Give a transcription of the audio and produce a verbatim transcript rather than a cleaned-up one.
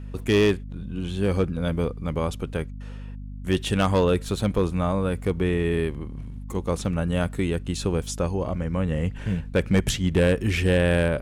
holky, že hodně, nebo, nebo aspoň tak většina holek, co jsem poznal, jakoby koukal jsem na nějaký, jaký jsou ve vztahu a mimo něj, hmm. tak mi přijde, že